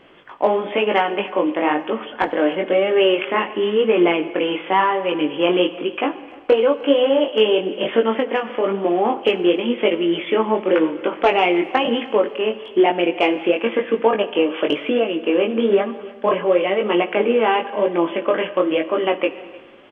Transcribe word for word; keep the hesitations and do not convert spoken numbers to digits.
once grandes contratos a través de PDVSA y de la empresa de energía eléctrica, pero que eh, eso no se transformó en bienes y servicios o productos para el país porque la mercancía que se supone que ofrecían y que vendían, pues o era de mala calidad o no se correspondía con la tecnología